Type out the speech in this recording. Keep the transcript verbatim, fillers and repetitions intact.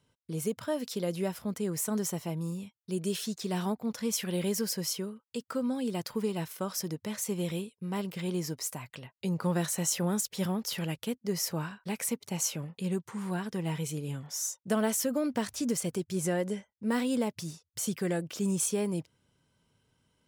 Les épreuves qu'il a dû affronter au sein de sa famille, les défis qu'il a rencontrés sur les réseaux sociaux et comment il a trouvé la force de persévérer malgré les obstacles. Une conversation inspirante sur la quête de soi, l'acceptation et le pouvoir de la résilience. Dans la seconde partie de cet épisode, Marie Lapie, psychologue clinicienne et